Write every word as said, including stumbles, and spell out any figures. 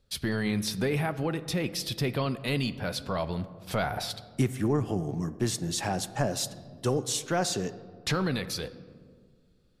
experience, they have what it takes to take on any pest problem fast. If your home or business has pests, don't stress it. Terminix it.